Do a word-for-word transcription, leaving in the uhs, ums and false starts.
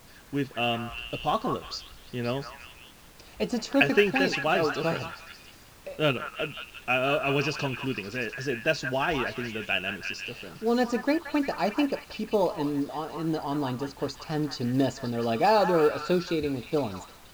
with um, Apocalypse. You know, it's a terrific I think point. That's why it's different. No, no, I, I, I was just concluding. I said, I said that's why I think the dynamics is different. Well, and it's a great point that I think people in in the online discourse tend to miss when they're like, ah, they're associating with villains.